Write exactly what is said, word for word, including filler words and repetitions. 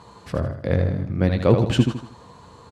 uh, ben ik ook op zoek